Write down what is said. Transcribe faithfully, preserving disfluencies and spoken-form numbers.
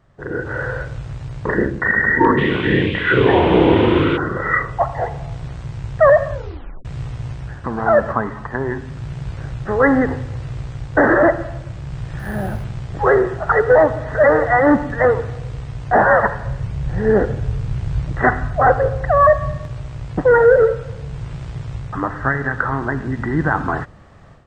Around the place too. Please. Please, I won't say anything. Just let me go. Please. I'm afraid I can't let you do that, my